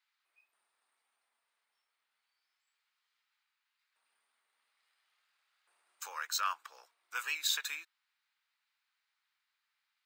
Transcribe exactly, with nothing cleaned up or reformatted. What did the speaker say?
For example, the V-City,